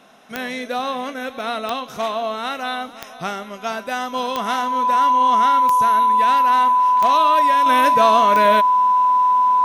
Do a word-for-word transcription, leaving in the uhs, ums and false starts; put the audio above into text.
میدان بلا خواهرم، هم قدم و هم دم و هم سنگرم، آینه داره